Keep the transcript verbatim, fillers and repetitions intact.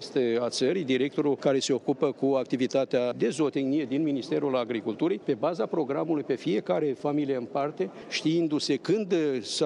a țării, directorul care se ocupă cu activitatea de zootehnie din Ministerul Agriculturii, pe baza programului pe fiecare familie în parte, știindu-se când să